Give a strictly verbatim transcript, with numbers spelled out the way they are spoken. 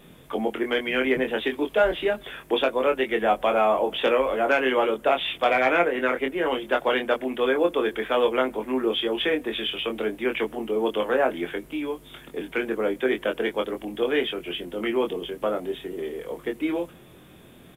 como primer minoría en esa circunstancia. Vos acordate que la, para observar, ganar el balotaje, para ganar en Argentina necesitas cuarenta puntos de voto, despejados, blancos, nulos y ausentes, esos son treinta y ocho puntos de voto real y efectivo. El Frente por la Victoria está a tres, cuatro puntos de eso, ochocientos mil votos lo separan de ese objetivo.